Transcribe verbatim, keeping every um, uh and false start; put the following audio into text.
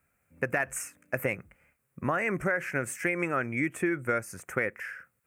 But that's a thing. My impression of streaming on YouTube versus Twitch.